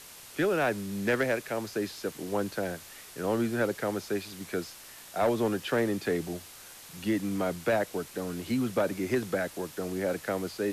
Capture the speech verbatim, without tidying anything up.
Phil and I never had a conversation except for one time. And the only reason we had a conversation is because I was on the training table getting my back work done. He was about to get his back work done. We had a conversation.